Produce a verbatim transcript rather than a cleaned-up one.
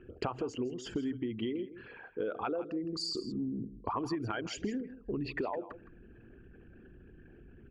toughes Los für die B G. Äh, allerdings äh, haben sie ein Heimspiel und ich glaube,